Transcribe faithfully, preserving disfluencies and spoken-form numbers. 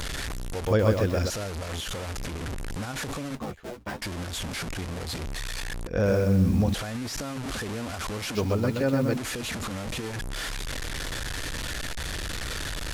بابای عادل هست ورزشکار رفت بیرون. من فکر کنم بدجوری مسئول شد توی این بازی. مطمئن نیستم، خیلی هم اخبارش دنبال نکردم، ولی فکر میکنم که